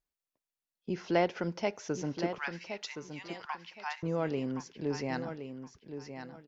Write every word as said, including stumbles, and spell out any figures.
He fled from Texas and took refuge in New Orleans, Louisiana.